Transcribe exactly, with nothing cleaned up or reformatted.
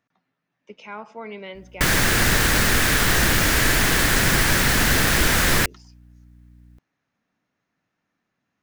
The California Men's Gallery